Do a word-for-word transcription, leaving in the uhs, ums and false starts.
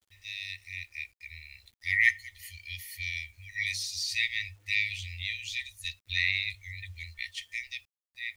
a record for, of uh, more or less seven thousand users that play only one match. And the, the